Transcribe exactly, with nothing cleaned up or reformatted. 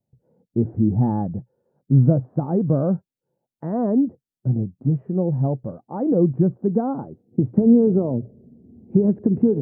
if he had the cyber and an additional helper. I know just the guy. He's ten years old. He has computers.